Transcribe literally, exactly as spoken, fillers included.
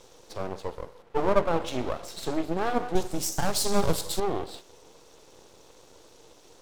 so on and so forth. But what about G W A S? So we've now built this arsenal of tools